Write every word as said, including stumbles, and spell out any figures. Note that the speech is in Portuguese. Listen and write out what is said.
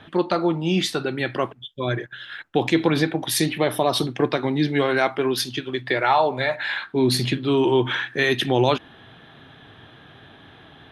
protagonista da minha própria história. Porque, por exemplo, se a gente vai falar sobre protagonismo e olhar pelo sentido literal, né, o sentido eh, etimológico,